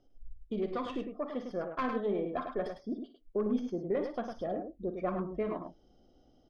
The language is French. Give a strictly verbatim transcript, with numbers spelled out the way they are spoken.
Il est ensuite professeur agréé d'art plastique au lycée Blaise Pascal de Clermont-Ferrand.